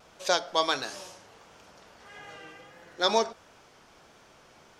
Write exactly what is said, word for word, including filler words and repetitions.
සක් පමණ. නමුත්